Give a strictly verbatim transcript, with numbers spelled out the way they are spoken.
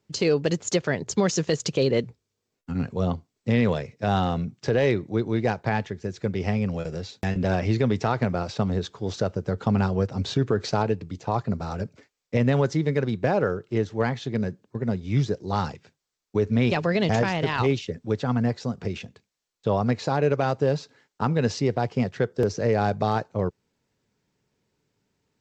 too, but it's different. It's more sophisticated. All right. Well, anyway, um, today we, we got Patrick that's going to be hanging with us, and uh, he's going to be talking about some of his cool stuff that they're coming out with. I'm super excited to be talking about it. And then what's even going to be better is we're actually going to, we're going to use it live with me. Yeah, we're going to try it out. Patient, which I'm an excellent patient. So I'm excited about this. I'm going to see if I can't trip this A I bot or